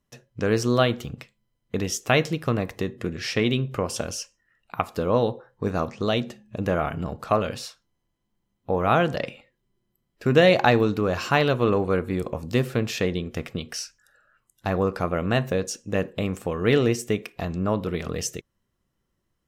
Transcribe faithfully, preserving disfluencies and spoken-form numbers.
there is lighting. It is tightly connected to the shading process. After all, without light, there are no colors. Or are they? Today I will do a high-level overview of different shading techniques. I will cover methods that aim for realistic and not realistic.